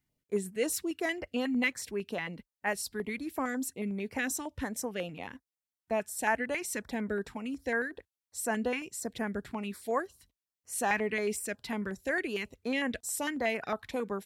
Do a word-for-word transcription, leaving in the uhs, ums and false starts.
is this weekend and next weekend at Sperduti Farms in Newcastle, Pennsylvania. That's Saturday, September twenty-third, Sunday, September twenty-fourth, Saturday, September thirtieth, and Sunday, October